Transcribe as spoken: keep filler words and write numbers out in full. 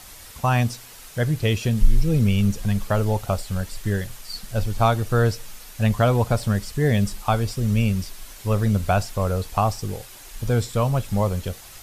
Clients, reputation usually means an incredible customer experience. As photographers, an incredible customer experience obviously means delivering the best photos possible, but there's so much more than just